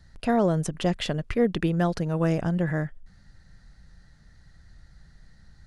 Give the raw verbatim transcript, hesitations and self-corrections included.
Carolyn's objection appeared to be melting away under her.